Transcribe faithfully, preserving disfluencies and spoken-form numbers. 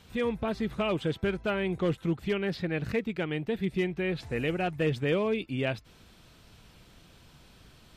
Passive House, experta en construcciones energéticamente eficientes, celebra desde hoy y hasta